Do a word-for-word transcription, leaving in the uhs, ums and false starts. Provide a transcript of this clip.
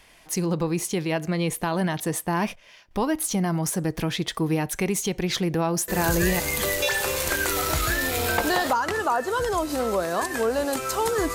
lebo vy ste viac menej stále na cestách. Povedzte nám o sebe trošičku viac. Kedy ste prišli do Austrálie? 네, 마늘 마지막에 넣으시는 거예요? 원래는 처음에는